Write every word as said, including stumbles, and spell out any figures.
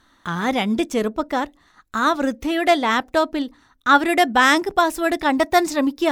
ആ രണ്ട് ചെറുപ്പക്കാർ ആ വൃദ്ധയുടെ ലാപ്ടോപ്പിൽ അവരുടെ ബാങ്ക് പാസ്വേഡ് കണ്ടെത്താൻ ശ്രമിക്കാ.